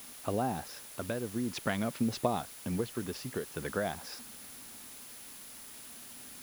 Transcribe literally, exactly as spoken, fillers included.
Alas, a bed of reeds sprang up from the spot and whispered the secret to the grass.